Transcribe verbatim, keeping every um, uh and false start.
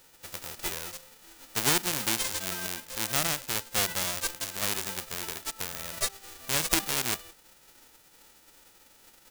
ideas. The Weirdling Beast is unique. He's not actually a full boss. His light isn't a very good experience. He has the ability of